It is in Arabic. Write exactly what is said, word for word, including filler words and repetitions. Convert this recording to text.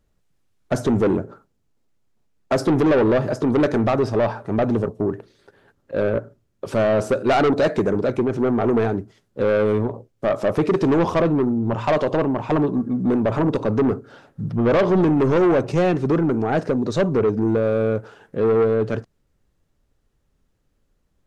استون فيلا. استون فيلا والله، استون فيلا كان بعد صلاح، كان بعد ليفربول. آه، ف لا انا متاكد، انا متاكد مية في المية من المعلومه يعني. آه، ف- ففكره ان هو خرج من مرحله تعتبر مرحله م- من مرحله متقدمه، برغم ان هو كان في دور المجموعات كان متصدر ال- آه، ترتيب